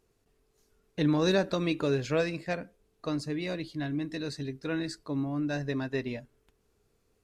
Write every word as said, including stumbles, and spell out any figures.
El modelo atómico de Schrödinger concebía originalmente los electrones como ondas de materia.